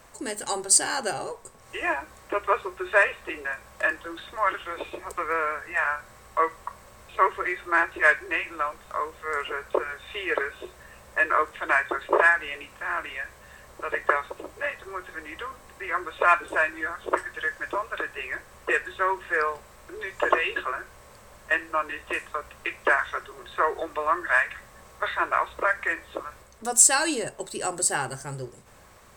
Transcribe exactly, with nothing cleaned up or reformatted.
Met de ambassade ook? Ja, dat was op de vijftiende. En toen 's morgens hadden we ja, ook zoveel informatie uit Nederland over het uh, virus. En ook vanuit Australië en Italië. Dat ik dacht, nee, dat moeten we niet doen. Die ambassades zijn nu hartstikke druk met andere dingen. Die hebben zoveel nu te regelen. En dan is dit wat ik daar ga doen zo onbelangrijk. We gaan de afspraak cancelen. Wat zou je op die ambassade gaan doen?